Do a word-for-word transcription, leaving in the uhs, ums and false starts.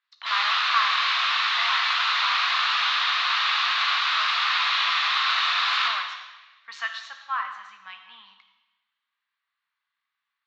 For such supplies as he might need.